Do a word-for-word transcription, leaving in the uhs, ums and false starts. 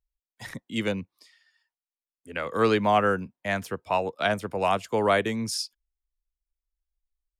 even, you know, early modern anthropo- anthropological writings